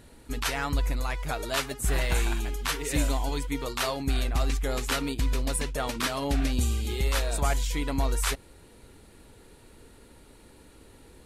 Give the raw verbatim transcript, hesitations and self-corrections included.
down looking like I levitate. Yeah. So you gon' always be below me, and all these girls love me even ones that don't know me. Yeah. So I just treat them all the same.